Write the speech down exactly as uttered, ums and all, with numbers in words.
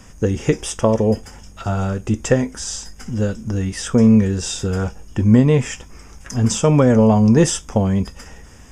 The hips throttle uh, detects that the swing is uh, diminished, and somewhere along this point